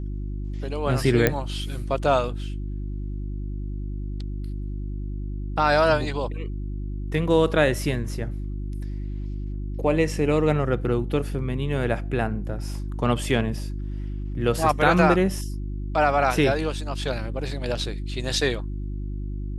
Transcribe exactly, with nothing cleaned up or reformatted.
Pero bueno, no sirve. seguimos empatados. Ah, y ahora venís vos. Tengo otra de ciencia. ¿Cuál es el órgano reproductor femenino de las plantas? Con opciones. Los No, pero esta. estambres. Pará, pará, te la Sí. digo sin opciones, me parece que me la sé. Gineceo.